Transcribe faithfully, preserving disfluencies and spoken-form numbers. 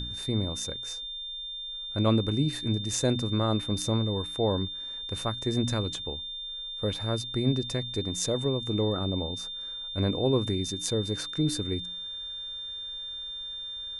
the female sex. And on the belief in the descent of man from some lower form, the fact is intelligible, for it has been detected in several of the lower animals, and in all of these it serves exclusively